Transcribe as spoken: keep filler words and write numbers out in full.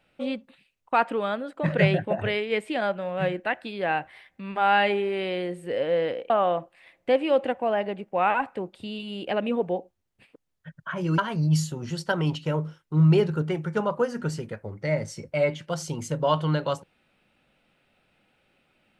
de quatro anos, comprei. Comprei esse ano, aí tá aqui já. Mas, é, ó, teve outra colega de quarto que ela me roubou. Ah, eu, ah, isso, justamente, que é um, um medo que eu tenho, porque uma coisa que eu sei que acontece é tipo assim, você bota um negócio